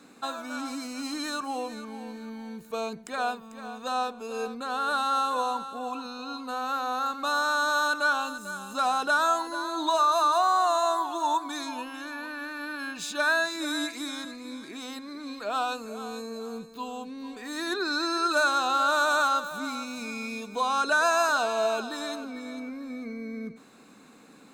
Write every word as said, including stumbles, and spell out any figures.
نذير فكذبنا وقلنا ما نزل الله من شيء إن أنتم إلا في ضلال